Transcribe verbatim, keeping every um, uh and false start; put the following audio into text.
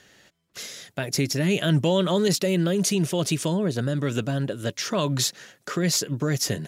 Back to today, and born on this day in nineteen forty-four as a member of the band The Troggs, Chris Britton.